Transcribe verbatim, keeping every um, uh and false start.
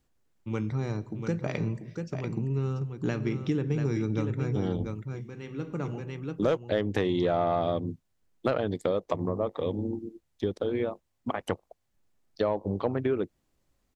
Mình thôi à, cũng kết bạn xong rồi cũng ờ, làm việc với lại mấy người gần gần thôi. Ừ. Gần thôi. Bên em lớp có đông, bên em lớp lớp em thì uh, lớp em thì cỡ tầm đâu đó cỡ chưa tới ba chục, do cũng có mấy đứa là